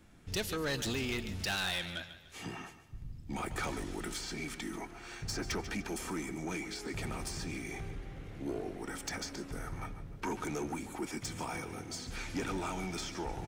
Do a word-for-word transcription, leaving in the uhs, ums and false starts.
Differently in time. My coming would have saved you, set your people free in ways they cannot see. War would have tested them, broken the weak with its violence, yet allowing the strong